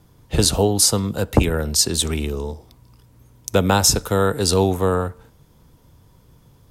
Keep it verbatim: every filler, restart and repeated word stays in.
His wholesome appearance is real. The massacre is over.